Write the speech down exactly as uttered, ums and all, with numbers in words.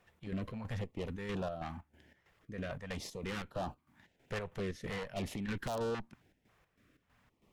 y uno como que se pierde de la, de la, de la historia de acá. Pero pues eh, al fin y al cabo